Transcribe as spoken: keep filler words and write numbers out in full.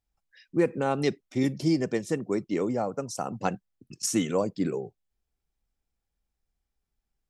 เวียดนามเนี่ยพื้นที่เนี่ยเป็นเส้นก๋วยเตี๋ยวยาวตั้ง สามพันสี่ร้อย กิโล